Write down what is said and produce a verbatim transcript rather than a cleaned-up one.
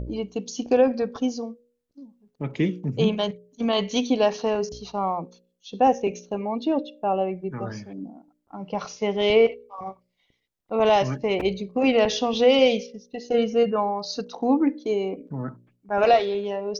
il était psychologue de prison. Ok. Et il Mhm. m'a il m'a dit qu'il a fait aussi, enfin, je sais pas, c'est extrêmement dur. Tu parles avec des Ah ouais. personnes euh, incarcérées. Enfin, voilà, Ouais. c'est et du coup, il a changé, et il s'est spécialisé dans ce trouble qui est, Ouais. bah voilà, il y a, il y a aussi